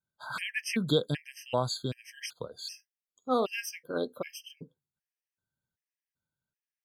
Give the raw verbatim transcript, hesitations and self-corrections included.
How did you get into philosophy in the first place? Oh, that's a great question.